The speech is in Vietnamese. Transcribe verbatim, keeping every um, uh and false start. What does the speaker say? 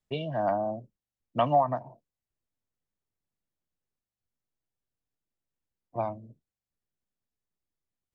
Thế hả? Nó ngon ạ. Vâng.